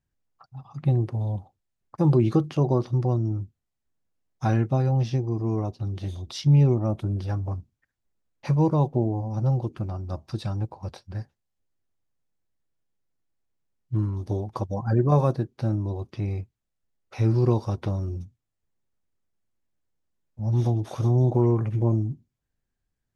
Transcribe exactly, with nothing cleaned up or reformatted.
하긴 뭐, 그냥 뭐 이것저것 한번 알바 형식으로라든지 뭐 취미로라든지 한번 해보라고 하는 것도 난 나쁘지 않을 것 같은데. 음, 뭐, 그니까 뭐 알바가 됐든 뭐 어디 배우러 가든 뭐 한번 그런 걸 한번